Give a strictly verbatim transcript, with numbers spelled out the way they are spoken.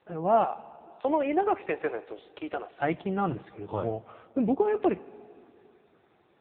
はその稲垣先生のやつを聞いたのは最近なんですけれども、はい、僕はやっぱり